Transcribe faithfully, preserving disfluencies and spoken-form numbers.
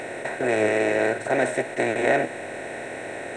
في خمس ست أيام